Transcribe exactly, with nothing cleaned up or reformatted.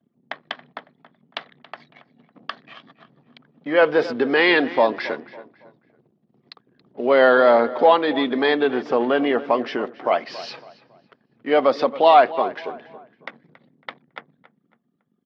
you have this demand function where uh, quantity demanded is a linear function of price. You have a supply function.